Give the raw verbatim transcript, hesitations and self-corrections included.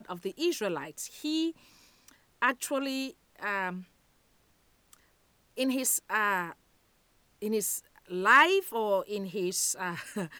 of the Israelites. He actually, um, in his uh, in his life or in his uh,